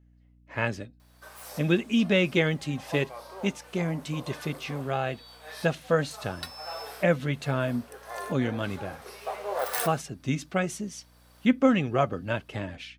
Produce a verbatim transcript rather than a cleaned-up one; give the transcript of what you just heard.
has it. And with eBay Guaranteed Fit, it's guaranteed to fit your ride the first time, every time, or your money back. Plus, at these prices, you're burning rubber, not cash.